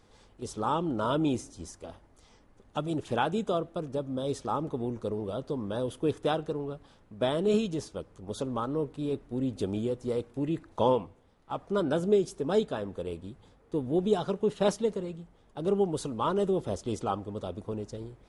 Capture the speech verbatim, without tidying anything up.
इस्लाम नाम ही इस चीज़ का है। अब इनफरादी तौर पर जब मैं इस्लाम कबूल करूँगा तो मैं उसको इख्तियार करूँगा। बैने ही जिस वक्त मुसलमानों की एक पूरी जमीयत या एक पूरी कौम अपना नज़्म इज्तिमाई कायम करेगी तो वो भी आखिर कोई फ़ैसले करेगी। अगर वो मुसलमान है तो वो फ़ैसले इस्लाम के मुताबिक होने चाहिए।